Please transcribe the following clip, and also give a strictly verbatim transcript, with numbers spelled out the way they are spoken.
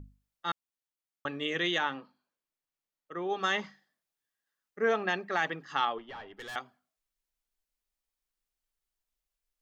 วันนี้หรือยังรู้ไหมเรื่องนั้นกลายเป็นข่าวใหญ่ไปแล้ว